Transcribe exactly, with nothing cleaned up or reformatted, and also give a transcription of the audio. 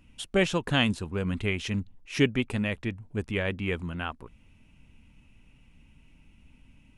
Special kinds of limitation should be connected with the idea of monopoly.